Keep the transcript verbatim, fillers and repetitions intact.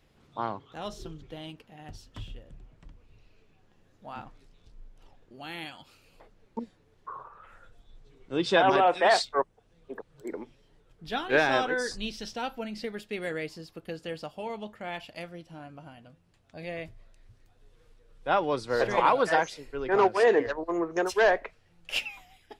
Wow. That was some dank ass shit. Wow. Wow. At least you have my that for freedom. Johnny yeah, Slaughter it's... needs to stop winning super speedway races because there's a horrible crash every time behind him. Okay. That was very. Hard. I was actually really gonna win, scared. And everyone was gonna wreck.